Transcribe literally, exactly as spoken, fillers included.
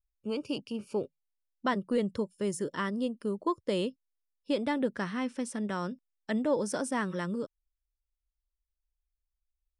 Nguyễn Thị Kim Phụng. Bản quyền thuộc về dự án nghiên cứu quốc tế, hiện đang được cả hai phe săn đón. Ấn Độ rõ ràng là ngựa.